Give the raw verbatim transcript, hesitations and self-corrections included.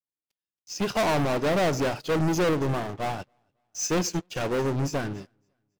سیخ آماده رو از یخچال میذاره رو منقل، سه سوت کباب رو میزنه.